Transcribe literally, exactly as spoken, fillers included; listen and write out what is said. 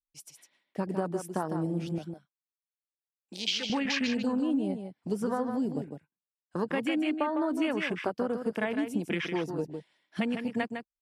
когда бы стала не нужна. Еще большее недоумение вызывал выбор. В академии полно девушек, которых и травить не пришлось бы. Они хоть на